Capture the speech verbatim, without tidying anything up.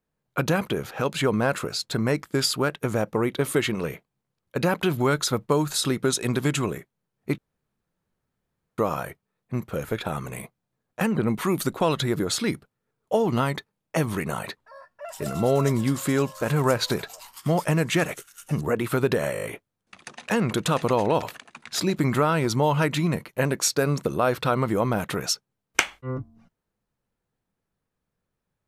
Adaptive helps your mattress to make this sweat evaporate efficiently. Adaptive works for both sleepers individually. It dry in perfect harmony. And it improves the quality of your sleep all night, every night. In the morning, you feel better rested, more energetic, and ready for the day. And to top it all off, sleeping dry is more hygienic and extends the lifetime of your mattress.